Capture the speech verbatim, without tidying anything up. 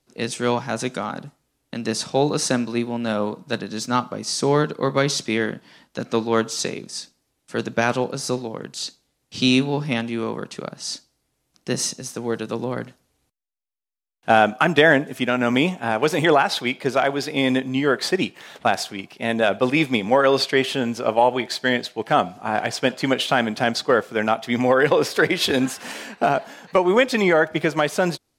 Israel has a God, and this whole assembly will know that it is not by sword or by spear that the Lord saves, for the battle is the Lord's. He will hand you over to us. This is the word of the Lord. Um, I'm Darren, if you don't know me. I wasn't here last week because I was in New York City last week. And uh, believe me, more illustrations of all we experienced will come. I, I spent too much time in Times Square for there not to be more illustrations. Uh, but we went to New York because my son's